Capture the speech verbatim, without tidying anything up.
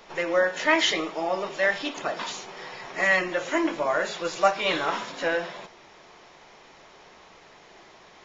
they were trashing all of their heat pipes. And a friend of ours was lucky enough to